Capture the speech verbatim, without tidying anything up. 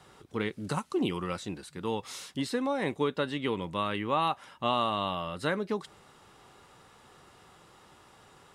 これ額によるらしいんですけど、せんまんえん超えた事業の場合はあ財務局